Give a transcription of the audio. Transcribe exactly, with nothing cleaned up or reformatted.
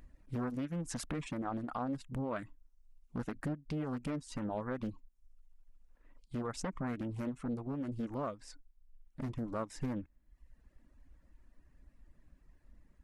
You are leaving suspicion on an honest boy, with a good deal against him already. You are separating him from the woman he loves, and who loves him.